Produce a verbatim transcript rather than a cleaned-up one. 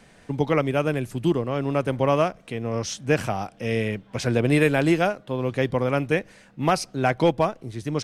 Un poco la mirada en el futuro, ¿no? En una temporada que nos deja eh, pues el devenir en la Liga, todo lo que hay por delante, más la Copa, insistimos